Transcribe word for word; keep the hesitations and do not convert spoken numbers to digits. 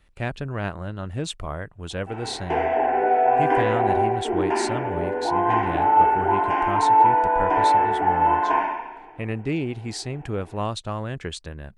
Captain Ratlin, on his part, was ever the same. He found that he must wait some weeks, even yet, before he could prosecute the purpose of his words. And indeed, he seemed to have lost all interest in it.